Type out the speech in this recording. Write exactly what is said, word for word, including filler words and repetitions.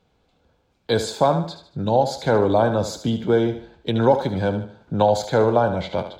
Es fand North Carolina Speedway in Rockingham, North Carolina statt.